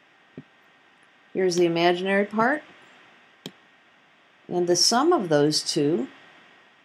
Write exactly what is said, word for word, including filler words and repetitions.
Here's the imaginary part. And the sum of those two